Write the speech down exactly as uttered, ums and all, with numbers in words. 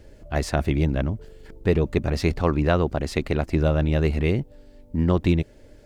a esa vivienda, ¿no? Pero que parece que está olvidado, parece que la ciudadanía de Jerez no tiene